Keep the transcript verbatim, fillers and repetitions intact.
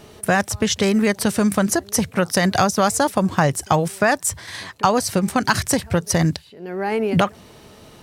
Wärts bestehen wir zu fünfundsiebzig Prozent aus Wasser, vom Hals aufwärts aus fünfundachtzig Prozent.